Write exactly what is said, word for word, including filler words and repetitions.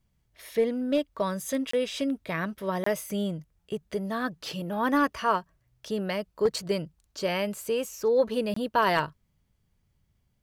Film में concentration camp वाला scene इतना घिनौना था कि मैं कुछ दिन चैन से सो भी नहीं पाया।